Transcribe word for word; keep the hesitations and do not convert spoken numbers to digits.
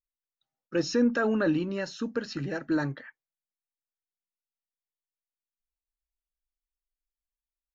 Presenta una línea superciliar blanca.